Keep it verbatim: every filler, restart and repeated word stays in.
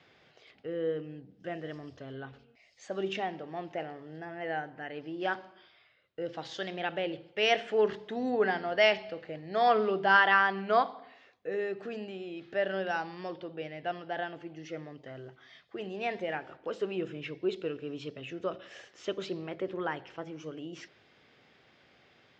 ehm, prendere Montella. Stavo dicendo, Montella non è da dare via. eh, Fassone e Mirabelli per fortuna hanno detto che non lo daranno, eh, quindi per noi va molto bene, danno, daranno fiducia in Montella. Quindi niente raga, questo video finisce qui, spero che vi sia piaciuto. Se è così mettete un like, fatevi solo iscrivetevi.